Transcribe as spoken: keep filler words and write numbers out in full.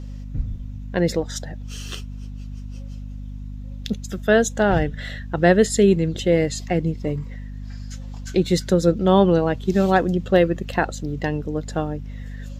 And he's lost it. It's the first time I've ever seen him chase anything. He just doesn't normally, like, you know, like when you play with the cats and you dangle a toy.